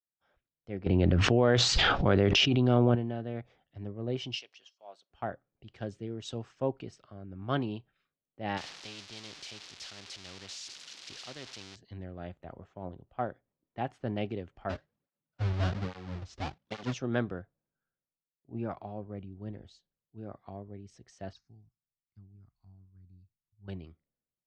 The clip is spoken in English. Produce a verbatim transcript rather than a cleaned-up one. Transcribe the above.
they're getting a divorce or they're cheating on one another, and the relationship just falls apart because they were so focused on the money that they didn't take the time to notice the other things in their life that were falling apart. That's the negative part of not knowing when to stop. And just remember, we are already winners. We are already successful, and we are already winning.